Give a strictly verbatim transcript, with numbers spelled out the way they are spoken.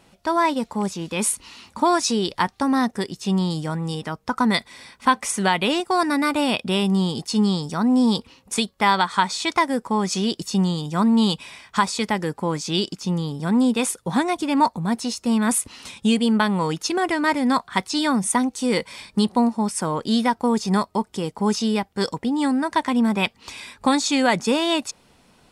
とはいえコージーです。コージーアットマーク いちにーよんにードットコム。ファックスは ゼロごーななゼロ ゼロにーいちにーよんにー。ツイッターはハッシュタグコージーいちにーよんにー。ハッシュタグコージーいちにーよんにーです。おはがきでもお待ちしています。郵便番号 いちまるまるのはちよんさんきゅう。日本放送飯田浩司の OK コージーアップオピニオンの係まで。今週は ジェイエイチ